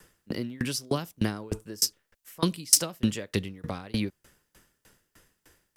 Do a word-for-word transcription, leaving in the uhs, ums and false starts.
and you're just left now with this funky stuff injected in your body. You